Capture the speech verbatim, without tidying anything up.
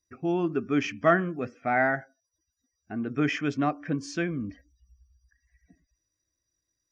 Behold, the bush burned with fire, and the bush was not consumed.